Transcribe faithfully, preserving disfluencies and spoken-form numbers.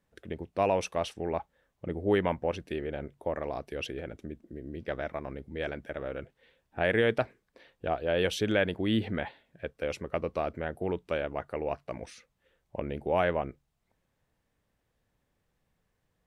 Että niin kuin talouskasvulla on niin kuin huiman positiivinen korrelaatio siihen, että mikä verran on niin kuin mielenterveyden häiriöitä. Ja, ja ei ole silleen niin kuin ihme, että jos me katsotaan, että meidän kuluttajien vaikka luottamus on niin kuin aivan